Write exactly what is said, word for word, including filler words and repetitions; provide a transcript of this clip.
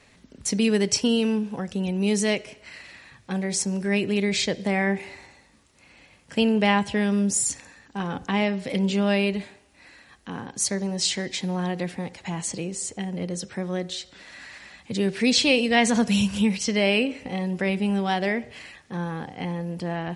to be with a team, working in music, under some great leadership there, cleaning bathrooms. Uh, I have enjoyed uh, serving this church in a lot of different capacities, and it is a privilege. I do appreciate you guys all being here today and braving the weather, uh, and uh,